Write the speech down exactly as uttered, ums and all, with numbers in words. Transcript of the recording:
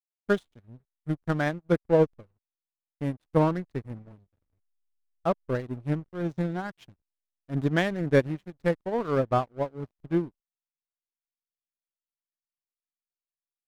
Christians who commanded the Clotho came storming to him one day, upbraiding him for his inaction and demanding that he should take order about what was to do.